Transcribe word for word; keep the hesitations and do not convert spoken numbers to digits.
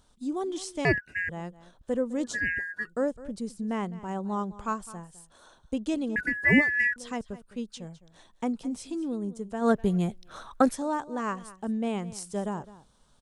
You understand that originally Earth produced men by a long process, beginning with one type of creature and continually developing it until at last a man stood up.